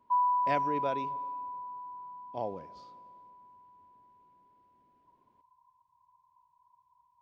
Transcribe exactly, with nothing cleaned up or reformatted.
Everybody, always.